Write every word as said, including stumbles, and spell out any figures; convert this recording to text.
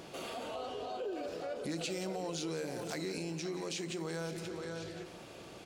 یکی این موضوعه. اگه اینجور باشه که باید